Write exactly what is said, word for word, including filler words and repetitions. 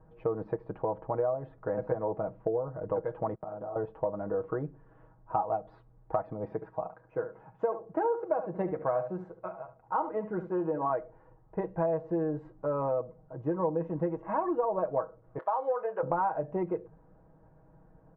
Children six to twelve, twenty dollars. Grandstand okay. will open at four. Adults okay. twenty-five dollars. twelve and under are free. Hot laps approximately six o'clock. Sure. So tell us about the ticket prices. Uh, I'm interested in like pit passes, uh, general admission tickets. How does all that work? If I wanted to buy a ticket